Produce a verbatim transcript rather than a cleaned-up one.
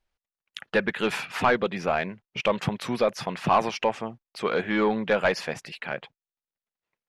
Der Begriff Fiber Design stammt vom Zusatz von Faserstoffe zur Erhöhung der Reißfestigkeit.